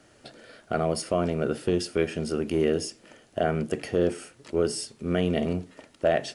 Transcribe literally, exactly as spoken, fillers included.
and I was finding that the first versions of the gears, um, the kerf was meaning that